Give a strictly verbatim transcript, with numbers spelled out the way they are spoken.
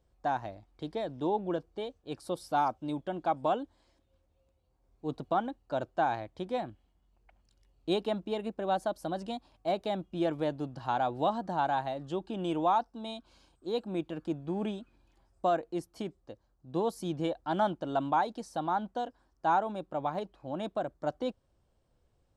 ता है। ठीक है, दो गुणित्ते एक सौ सात न्यूटन का बल उत्पन्न करता है। ठीक है, एक एम्पियर की परिभाषा आप समझ गए। एक एम्पियर वैद्युत धारा वह धारा है जो कि निर्वात में एक मीटर की दूरी पर स्थित दो सीधे अनंत लंबाई के समांतर तारों में प्रवाहित होने पर प्रत्येक